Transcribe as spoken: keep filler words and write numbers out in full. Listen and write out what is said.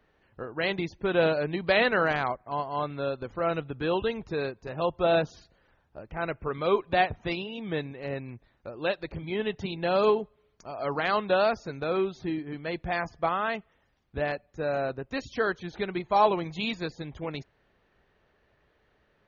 Randy's put a, a new banner out on, on the, the front of the building to, to help us uh, kind of promote that theme and, and uh, let the community know uh, around us and those who, who may pass by that uh, that this church is going to be following Jesus in twenty